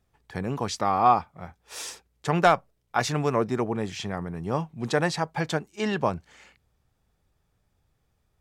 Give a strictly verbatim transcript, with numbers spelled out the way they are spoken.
되는 것이다. 정답 아시는 분 어디로 보내주시냐면요. 문자는 샵 팔공공일 번,